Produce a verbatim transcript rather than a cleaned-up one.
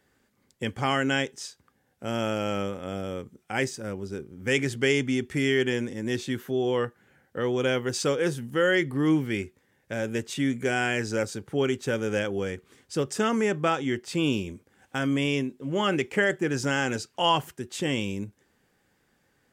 Empower Nights. Uh, uh, Ice uh, was it Vegas Baby appeared in, in issue four or whatever. So it's very groovy uh, that you guys uh, support each other that way. So tell me about your team. I mean, one, the character design is off the chain.